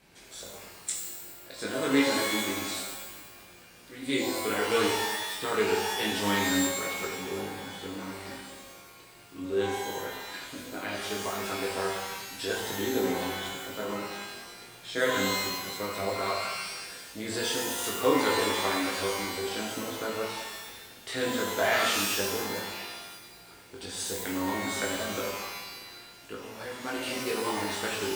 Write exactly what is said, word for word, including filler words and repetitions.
So that's another reason I do these reviews, but I really started enjoying them before I started doing them. So I live for it. I actually buy some guitars just to do the reviews because I want to share them with you. That's what it's all about. Musicians supposedly trying to help musicians. Most of us tend to bash each other, which is sick and wrong and sad, but everybody can't get along, especially